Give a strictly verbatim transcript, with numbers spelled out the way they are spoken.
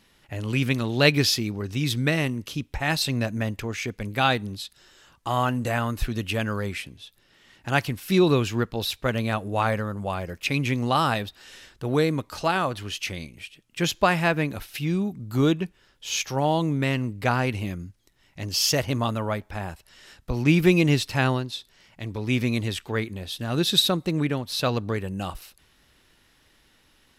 and leaving a legacy where these men keep passing that mentorship and guidance on down through the generations. And I can feel those ripples spreading out wider and wider, changing lives the way McLeod's was changed, just by having a few good, strong men guide him and set him on the right path, believing in his talents and believing in his greatness. Now, this is something we don't celebrate enough.